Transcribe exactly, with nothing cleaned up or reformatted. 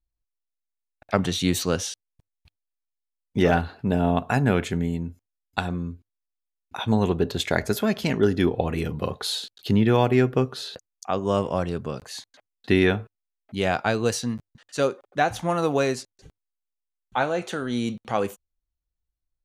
I'm just useless. Yeah, no, I know what you mean. I'm I'm a little bit distracted. That's why I can't really do audiobooks. Can you do audiobooks? I love audiobooks. Do you? Yeah, I listen. So that's one of the ways I like to read probably